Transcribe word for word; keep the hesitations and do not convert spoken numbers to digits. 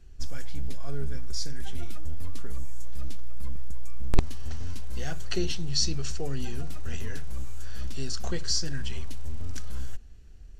by people other than the Synergy crew. The application you see before you, right here, is Quick Synergy.